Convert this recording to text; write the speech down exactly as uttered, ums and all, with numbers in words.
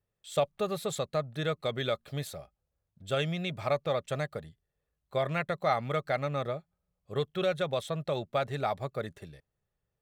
ସପ୍ତଦଶ ଶତାବ୍ଦୀର କବି ଲକ୍ଷ୍ମିଶ ଜୈମିନୀ ଭାରତ ରଚନା କରି କର୍ଣ୍ଣାଟକ ଆମ୍ରକାନନର 'ଋତୁରାଜ ବସନ୍ତ' ଉପାଧି ଲାଭ କରିଥିଲେ ।